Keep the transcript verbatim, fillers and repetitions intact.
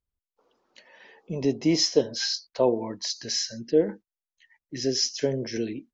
In the distance, towards the center, is a strangely